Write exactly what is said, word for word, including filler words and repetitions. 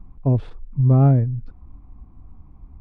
of mind.